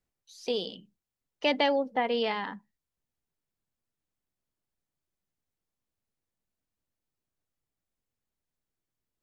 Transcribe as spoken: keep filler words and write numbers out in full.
Sí. ¿Qué te gustaría?